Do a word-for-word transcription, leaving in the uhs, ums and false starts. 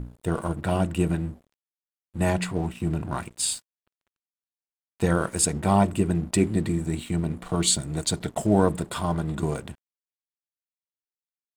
there are God-given natural human rights. There is a God-given dignity to the human person that's at the core of the common good.